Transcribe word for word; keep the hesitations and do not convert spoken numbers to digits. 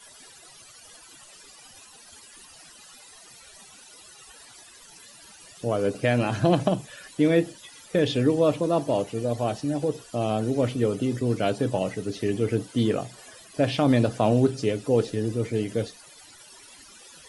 我的天哪！因为确实，如果说到保值的话，新加坡呃，如果是有地住宅，最保值的其实就是地了，在上面的房屋结构其实就是一个